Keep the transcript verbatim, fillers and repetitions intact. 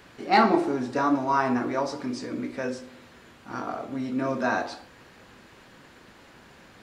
the animal foods down the line that we also consume, because uh, we know that